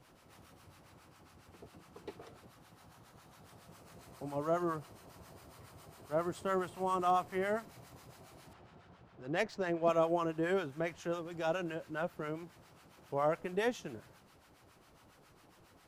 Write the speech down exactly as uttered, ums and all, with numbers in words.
Pull my rubber, rubber service wand off here. The next thing what I want to do is make sure that we got enough room for our conditioner.